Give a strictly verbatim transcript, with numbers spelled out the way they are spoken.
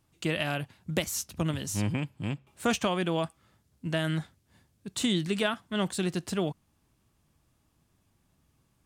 är bäst på något vis. Mm-hmm. Mm. Först har vi då den tydliga men också lite tråkiga